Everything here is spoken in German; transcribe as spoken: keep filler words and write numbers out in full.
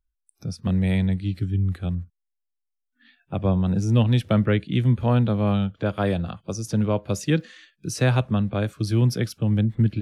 dass man mehr Energie gewinnen kann. Aber man ist noch nicht beim Break-Even-Point, aber der Reihe nach. Was ist denn überhaupt passiert? Bisher hat man bei Fusionsexperimenten mit